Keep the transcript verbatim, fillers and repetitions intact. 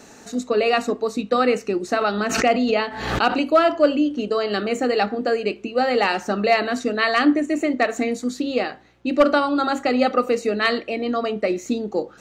sus colegas opositores que usaban mascarilla, aplicó alcohol líquido en la mesa de la Junta Directiva de la Asamblea Nacional antes de sentarse en su silla y portaba una mascarilla profesional N noventa y cinco.